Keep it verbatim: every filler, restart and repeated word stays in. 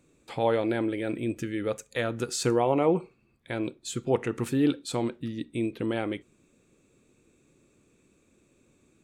har jag nämligen intervjuat Ed Serrano, en supporterprofil som i Inter Miami